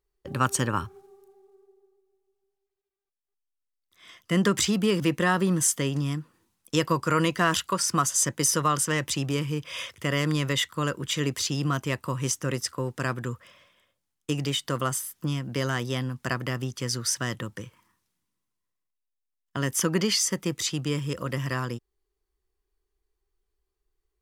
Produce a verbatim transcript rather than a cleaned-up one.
dvacet dva. Tento příběh vyprávím stejně, jako kronikář Kosmas sepisoval své příběhy, které mě ve škole učili přijímat jako historickou pravdu, i když to vlastně byla jen pravda vítězů své doby. Ale co když se ty příběhy odehrály